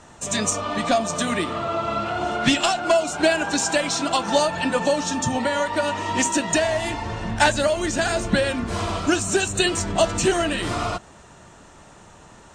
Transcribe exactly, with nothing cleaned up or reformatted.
becomes duty. The utmost manifestation of love and devotion to America is today, as it always has been, resistance of tyranny.